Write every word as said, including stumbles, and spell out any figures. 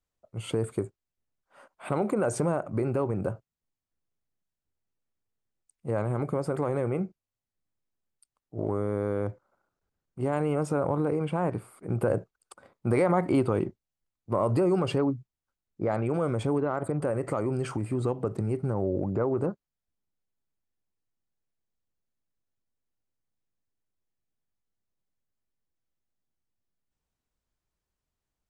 مش شايف كده. احنا ممكن نقسمها بين ده وبين ده. يعني احنا ممكن مثلا نطلع هنا يومين، و يعني مثلا ولا ايه، مش عارف انت انت جاي معاك ايه طيب. نقضيها يوم مشاوي. يعني يوم المشاوي ده، عارف انت، هنطلع يوم نشوي فيه وظبط دنيتنا والجو ده.